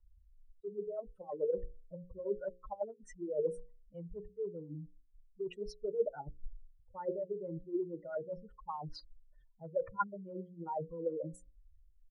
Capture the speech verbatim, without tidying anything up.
The event followed and closed at Collins Hills in Pivotal Room, which was fitted up, quite evidently regardless of cost, as a combination library and